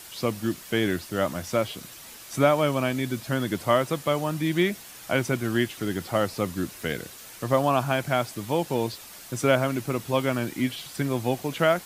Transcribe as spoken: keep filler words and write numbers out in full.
subgroup faders throughout my session. So that way when I need to turn the guitars up by one D B, I just had to reach for the guitar subgroup fader. Or if I want to high pass the vocals, instead of having to put a plug on in each single vocal track,